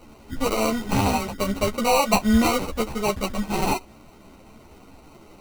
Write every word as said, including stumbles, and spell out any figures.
Footage has been taken, but no pictures are taken here.